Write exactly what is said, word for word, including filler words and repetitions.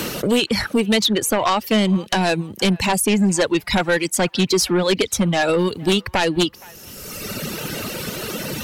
we, we've mentioned it so often um, in past seasons that we've covered. It's like you just really get to know week by week